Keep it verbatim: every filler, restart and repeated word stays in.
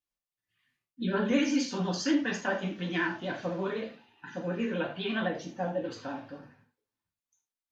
I valdesi sono sempre stati impegnati a favorire, a favorire la piena laicità dello Stato.